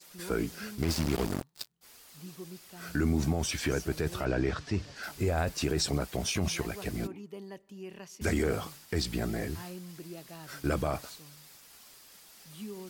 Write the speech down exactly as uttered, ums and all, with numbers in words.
feuilles, mais il y renonce. Le mouvement suffirait peut-être à l'alerter et à attirer son attention sur la camionnette. D'ailleurs, est-ce bien elle? Là-bas,